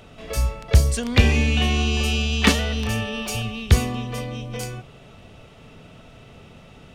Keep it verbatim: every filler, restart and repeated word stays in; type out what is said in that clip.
to me.